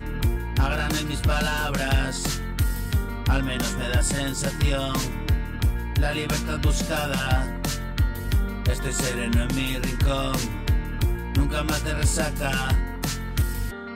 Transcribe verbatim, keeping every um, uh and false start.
Agranden mis palabras, al menos me da sensación. La libertad buscada, estoy sereno en mi rincón. Nunca más de resaca,